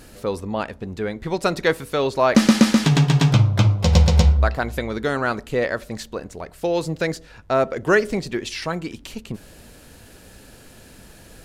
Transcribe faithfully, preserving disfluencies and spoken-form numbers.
fills they might have been doing. People tend to go for fills like that kind of thing, where they're going around the kit, everything's split into like fours and things. Uh, but a great thing to do is try and get your kick in.